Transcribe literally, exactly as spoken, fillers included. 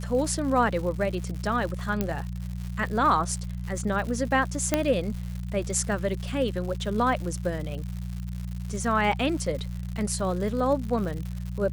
horse and rider were ready to die with hunger. At last, as night was about to set in, they discovered a cave in which a light was burning. Desire entered and saw a little old woman who had